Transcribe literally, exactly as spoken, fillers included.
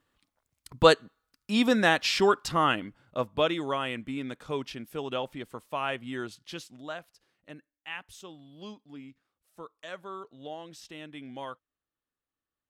But even that short time of Buddy Ryan being the coach in Philadelphia for five years just left an absolutely forever long-standing mark